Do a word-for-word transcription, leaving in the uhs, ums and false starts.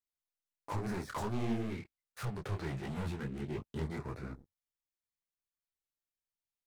거기서 이제 거기서부터도 이제 이어지는 얘기, 얘기거든.